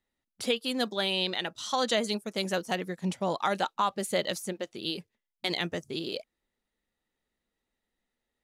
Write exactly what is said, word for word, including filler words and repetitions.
taking the blame and apologizing for things outside of your control are the opposite of sympathy and empathy.